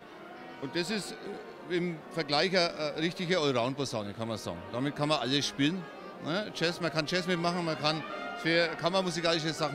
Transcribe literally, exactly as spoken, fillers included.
Und das ist im Vergleich eine richtige Allround-Posaune, kann man sagen. Damit kann man alles spielen. Ne? Jazz, man kann Jazz mitmachen, man kann für kammermusikalische Sachen